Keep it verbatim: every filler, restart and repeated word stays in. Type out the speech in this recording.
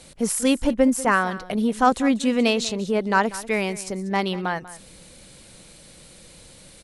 His sleep had been sound, and he felt a rejuvenation he had not experienced in many months.